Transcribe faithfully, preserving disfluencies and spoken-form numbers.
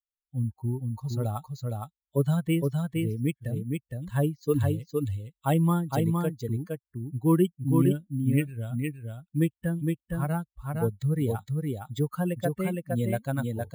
unku khosda khosda odhade odhade mitta mitta thai solhai solhe aima aima jalikattu godij godij nirra nirra mittang mittang harak harak bodhoria bodhoria jokha lekate nyelakana